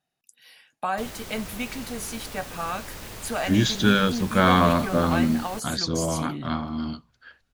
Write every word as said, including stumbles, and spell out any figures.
Bald entwickelte sich der Park zu einem Wüste beliebten sogar, überregionalen ähm, also Ausflugsziel. äh,